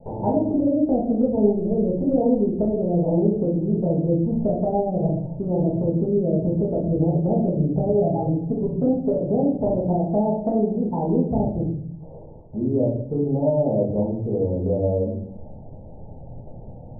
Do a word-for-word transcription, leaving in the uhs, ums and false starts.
Alors que vous êtes attiré dans le gré de tous les rangs du temps de la journée qui existe entre dix-sept heures, si on va sauter euh, tout de suite à présent, donc du temps euh, par les distributions que vient pour le concert samedi à l'île Passée. Oui, absolument. Donc, euh, le...